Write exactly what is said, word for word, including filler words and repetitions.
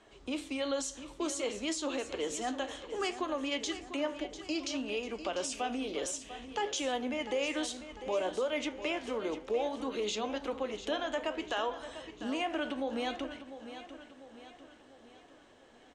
E filas, o serviço representa uma economia de tempo e dinheiro para as famílias. Tatiane Medeiros, moradora de Pedro Leopoldo, região metropolitana da capital, lembra do momento